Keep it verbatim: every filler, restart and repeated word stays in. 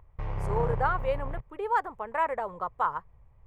சோறு தான் வேணும்னு பிடிவாதம் பண்றாருடா உங்க அப்பா.